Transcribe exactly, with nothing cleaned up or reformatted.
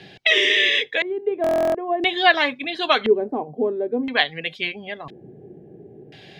ก็ยินดีกับด้วยนี่คืออะไรนี่คือแบบอยู่กันสองคนแล้วก็มีแหวนอยู่ในเค้กอย่างเงี้ยหรอ